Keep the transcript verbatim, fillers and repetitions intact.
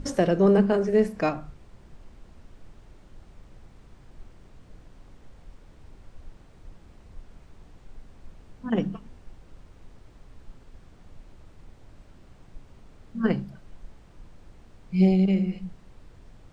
したらどんな感じですか？はい。はい。へえ。